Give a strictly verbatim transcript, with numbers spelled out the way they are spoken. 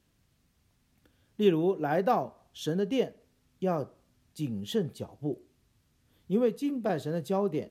例如来到神的殿要谨慎脚步，因为敬拜神的焦点